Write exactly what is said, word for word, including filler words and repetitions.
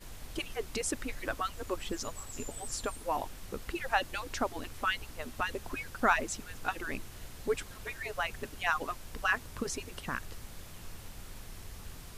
Kitty had disappeared among the bushes along the old stone wall, but Peter had no trouble in finding him by the queer cries he was uttering, which were very like the meow of Black Pussy the cat.